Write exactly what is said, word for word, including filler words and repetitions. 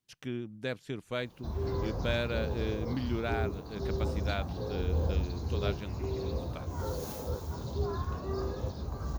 que deve ser feito para melhorar a capacidade de, de toda a gente votar.